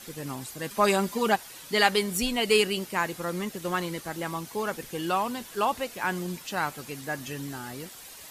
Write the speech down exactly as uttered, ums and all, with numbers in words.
siete nostre. E poi ancora della benzina e dei rincari, probabilmente domani ne parliamo ancora, perché l'O P E C ha annunciato che da gennaio